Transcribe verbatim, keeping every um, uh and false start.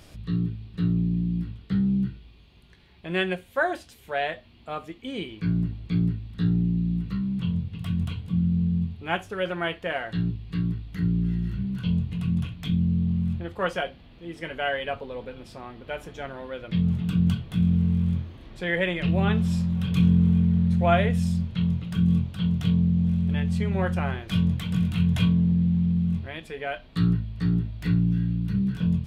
And then the first fret of the E. And that's the rhythm right there. And of course that he's going to vary it up a little bit in the song, but that's the general rhythm. So you're hitting it once, twice, and then two more times. Right? So you got